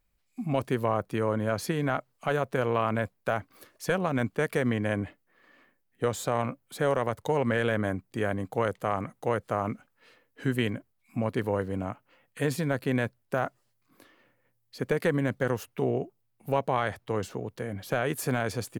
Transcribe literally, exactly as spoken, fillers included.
motivaatioon ja siinä ajatellaan, että sellainen tekeminen, jossa on seuraavat kolme elementtiä, niin koetaan, koetaan hyvin motivoivina. Ensinnäkin, että se tekeminen perustuu vapaaehtoisuuteen. Sä itsenäisesti